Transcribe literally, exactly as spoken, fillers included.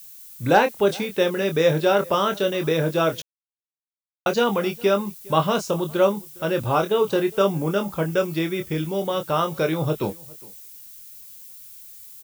Black પછી તેમણે બે હજાર પાંચ અને બે હજાર છ રાજામણિક્યમ, મહાસમુદ્રમ અને ભાર્ગવચરિતમ મૂનમ ખંડમ જેવી ફિલ્મોમાં કામ કર્યું હતું.